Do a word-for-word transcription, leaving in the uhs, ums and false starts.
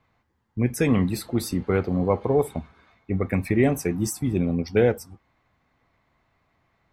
Мы ценим дискуссии по этому вопросу, ибо Конференция действительно нуждается в